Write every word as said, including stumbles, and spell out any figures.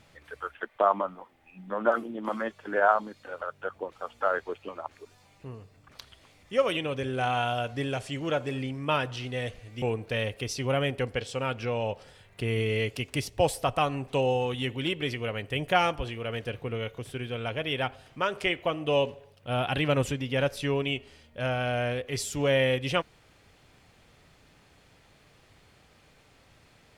mentre perfettavano, non ha minimamente le armi per, per contrastare questo Napoli. Mm. Io voglio della, della figura, dell'immagine di Conte, che sicuramente è un personaggio che, che, che sposta tanto gli equilibri, sicuramente in campo, sicuramente per quello che ha costruito nella carriera, ma anche quando uh, arrivano sue dichiarazioni uh, e sue, diciamo,